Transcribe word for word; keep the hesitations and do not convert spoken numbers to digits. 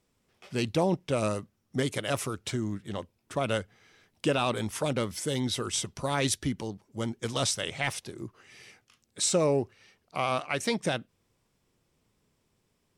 they don't uh, make an effort to, you know, try to get out in front of things or surprise people when unless they have to. So uh, I think that